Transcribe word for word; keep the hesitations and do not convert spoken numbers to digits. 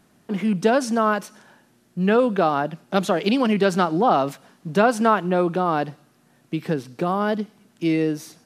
who does not know God, I'm sorry, anyone who does not love does not know God, because God is